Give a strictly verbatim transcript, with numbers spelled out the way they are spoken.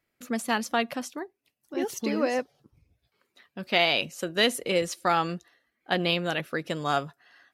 from a satisfied customer? Let's yes, do it. Okay, so this is from a name that I freaking love.